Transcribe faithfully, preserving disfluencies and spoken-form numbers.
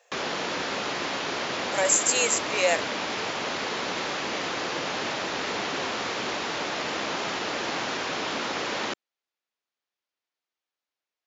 Прости, Сбер.